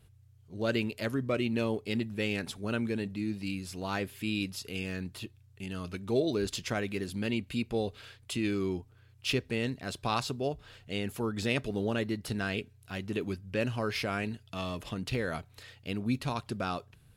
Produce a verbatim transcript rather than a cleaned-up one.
letting everybody know in advance when I'm going to do these live feeds. And, you know, the goal is to try to get as many people to chip in as possible. And for example, the one I did tonight, I did it with Ben Harshine of Huntera, and we talked about